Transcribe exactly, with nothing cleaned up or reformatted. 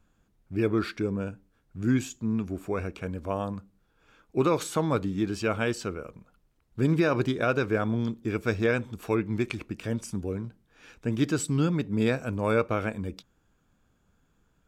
Wirbelstürme, Wüsten, wo vorher keine waren, oder auch Sommer, die jedes Jahr heißer werden. Wenn wir aber die Erderwärmung und ihre verheerenden Folgen wirklich begrenzen wollen, dann geht das nur mit mehr erneuerbarer Energie.